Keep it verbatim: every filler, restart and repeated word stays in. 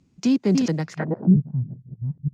deep into the next